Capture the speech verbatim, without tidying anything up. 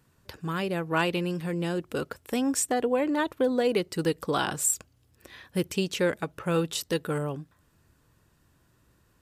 Mayra writing in her notebook things that were not related to the class. The teacher approached the girl.